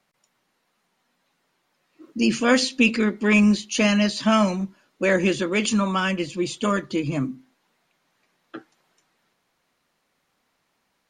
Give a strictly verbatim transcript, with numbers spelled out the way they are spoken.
The first speaker brings Channis home, where his original mind is restored to him.